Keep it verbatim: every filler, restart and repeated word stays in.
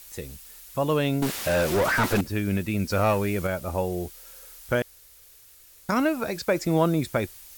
Following uh, what happened to Nadine Zahawi about the whole... Kind of expecting one newspaper